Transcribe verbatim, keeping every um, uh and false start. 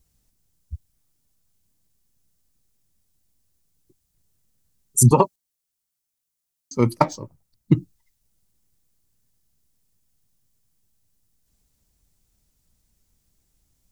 بالظبط. بتحصل.